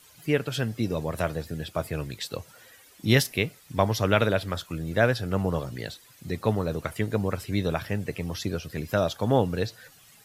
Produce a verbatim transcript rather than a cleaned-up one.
cierto sentido abordar desde un espacio no mixto. Y es que vamos a hablar de las masculinidades en no monogamias, de cómo la educación que hemos recibido la gente que hemos sido socializadas como hombres